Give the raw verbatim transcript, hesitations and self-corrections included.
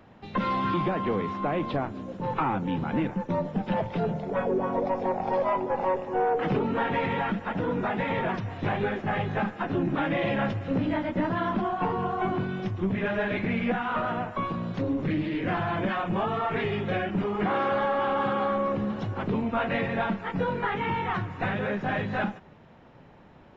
Y Gallo está hecha a mi manera. A tu manera, a tu manera, Gallo está hecha a tu manera. Tu vida de trabajo, tu vida de alegría, tu vida de amor y ternura. A tu manera, a tu manera, Gallo está hecha